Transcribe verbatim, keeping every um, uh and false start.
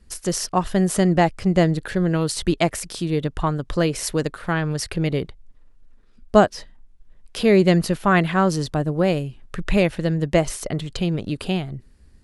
Justice often sent back condemned criminals to be executed upon the place where the crime was committed, but carry them to fine houses by the way. Prepare for them the best entertainment you can.